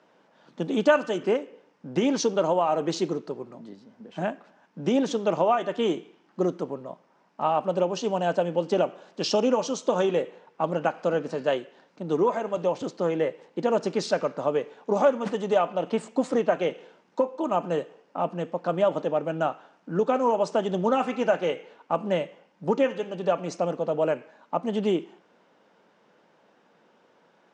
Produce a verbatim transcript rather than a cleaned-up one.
কিন্তু এটার চাইতে দিল সুন্দর হওয়া আরো বেশি গুরুত্বপূর্ণ। হ্যাঁ, দিল সুন্দর হওয়া এটা কি গুরুত্বপূর্ণ। আপনাদের অবশ্যই মনে আছে আমি বলছিলাম যে শরীর অসুস্থ হইলে আমরা ডাক্তারের কাছে যাই, কিন্তু রুহের মধ্যে অসুস্থ হইলে এটারও চিকিৎসা করতে হবে। রুহের মধ্যে যদি আপনার কুফরি থাকে কখনো আপনি আপনি কামিয়াব হতে পারবেন না। লুকানোর অবস্থায় যদি মুনাফিকি থাকে, আপনি ভোটের জন্য যদি আপনি ইসলামের কথা বলেন, আপনি যদি